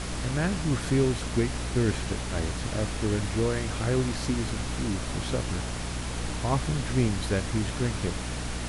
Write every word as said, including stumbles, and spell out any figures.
A man who feels great thirst at night after enjoying highly seasoned food for supper often dreams that he's drinking.